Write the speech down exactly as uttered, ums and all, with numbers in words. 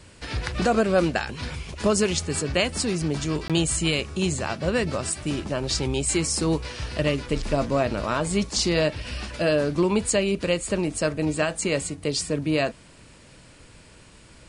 Dobar vam dan. Pozorište za decu između misije i zabave. Gosti današnje emisije su rediteljka Bojana Lazić, glumica i predstavnica organizacije Asitež Srbija.